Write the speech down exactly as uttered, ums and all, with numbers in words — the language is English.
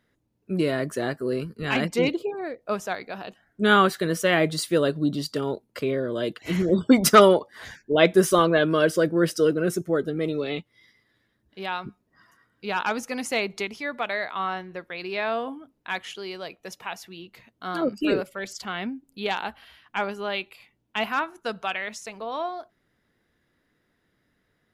Yeah, exactly. Yeah, I, I did think... hear. Oh, sorry. Go ahead. No, I was gonna say I just feel like we just don't care. Like we don't like the song that much. Like we're still gonna support them anyway. Yeah, yeah. I was gonna say I did hear Butter on the radio actually like this past week um, oh, for the first time. Yeah, I was like, I have the Butter single.